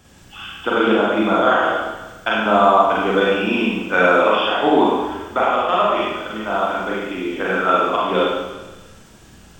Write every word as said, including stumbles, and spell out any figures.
تبين فيما بعد أن اليابانيين رشحوه بعد طلب من البيت الأبيض